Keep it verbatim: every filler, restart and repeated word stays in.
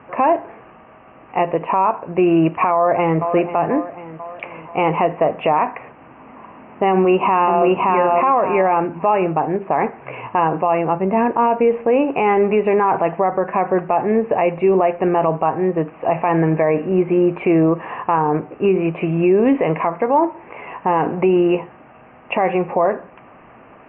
cut. At the top, the power and sleep button and headset jack. Then we have, we have your power, your um, volume buttons, sorry, uh, volume up and down, obviously. And these are not like rubber covered buttons. I do like the metal buttons. It's I find them very easy to um, easy to use and comfortable. Uh, the charging port